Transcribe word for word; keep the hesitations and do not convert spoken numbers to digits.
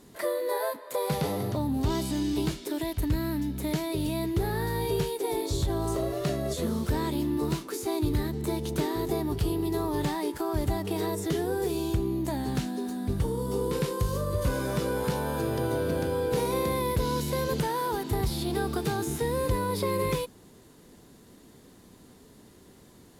思わずに取れたなんて言えないでしょ。強がりも癖になってきた。でも君の笑い声だけはずるいんだ。ねえどうせまた私のこと素直じゃない。